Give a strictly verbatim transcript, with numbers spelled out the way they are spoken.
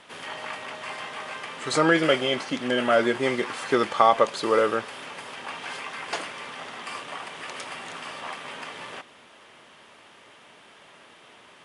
For some reason my games keep minimizing. I think I'm getting because of pop-ups or whatever.